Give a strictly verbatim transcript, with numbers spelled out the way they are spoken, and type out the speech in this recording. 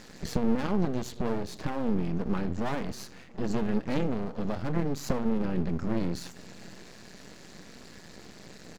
So now the display is telling me that my vise is at an angle of one hundred seventy-nine degrees.